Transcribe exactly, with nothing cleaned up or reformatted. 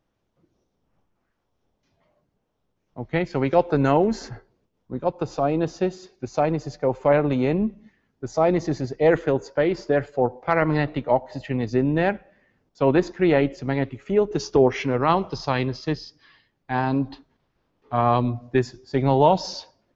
Okay, so we got the nose, we got the sinuses. The sinuses go fairly in. The sinuses is air-filled space, therefore paramagnetic oxygen is in there. So this creates a magnetic field distortion around the sinuses, and um, this signal loss